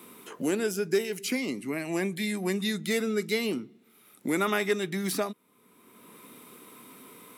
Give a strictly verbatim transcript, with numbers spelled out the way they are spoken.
When is a day of change? When, when do you, when do you get in the game? When am I going to do something?